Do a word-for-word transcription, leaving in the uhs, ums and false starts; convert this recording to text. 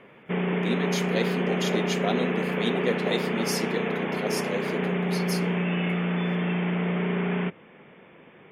Dementsprechend entsteht Spannung durch weniger gleichmäßige und kontrastreiche Komposition.